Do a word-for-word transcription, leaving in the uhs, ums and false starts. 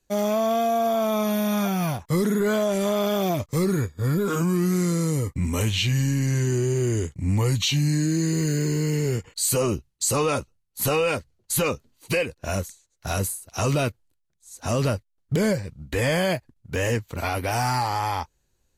Мочи, мочи. Сол, солдат, солдат, сол, вперед. Ас, ас, солдат, солдат. Б, б, б, врага.